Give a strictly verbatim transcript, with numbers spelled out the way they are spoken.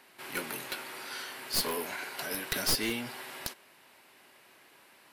your build. So as you can see,